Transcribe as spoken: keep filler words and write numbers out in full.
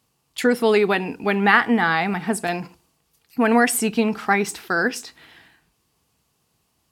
truthfully, when, when Matt and I, my husband, when we're seeking Christ first,